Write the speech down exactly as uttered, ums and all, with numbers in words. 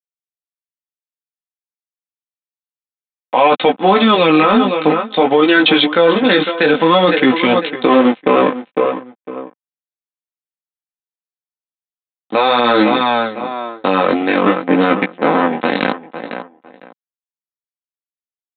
Aa, top mu oynuyorlar lan? Top, top oynayan çocuk kaldı mı? Hepsi telefona bakıyor şu an. Doğru, doğru, doğru. Lan, lan, lan, ne var, ne var, ne var, ne var.